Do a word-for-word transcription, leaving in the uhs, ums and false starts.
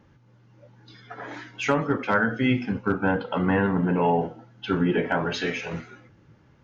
Strong cryptography can prevent a man-in-the-middle to read a conversation.